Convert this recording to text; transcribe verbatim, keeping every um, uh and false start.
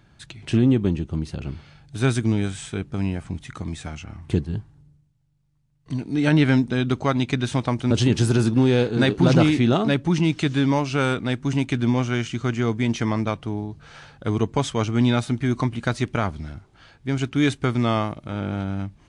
Czyli nie będzie komisarzem? Zrezygnuje z pełnienia funkcji komisarza. Kiedy? Ja nie wiem dokładnie, kiedy są tam ten... Znaczy nie, czy zrezygnuje lada chwila? Najpóźniej, kiedy może, najpóźniej, kiedy może, jeśli chodzi o objęcie mandatu europosła, żeby nie nastąpiły komplikacje prawne. Wiem, że tu jest pewna,